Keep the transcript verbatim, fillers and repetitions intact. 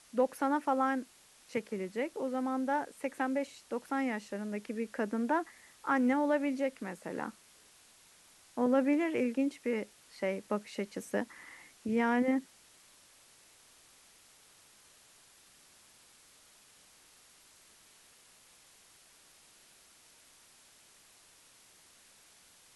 doksana falan çekilecek. O zaman da seksen beş doksan yaşlarındaki bir kadında anne olabilecek mesela. Olabilir, ilginç bir şey, bakış açısı. Yani